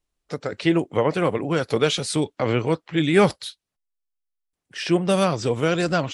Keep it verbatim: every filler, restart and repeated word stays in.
כאילו, ואמרתי לו, אבל אורי, אתה יודע שעשו עבירות פליליות. שום דבר, זה עובר לידם.